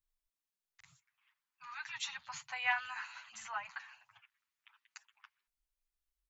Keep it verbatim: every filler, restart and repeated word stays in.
Выключили постоянно. Дизлайк.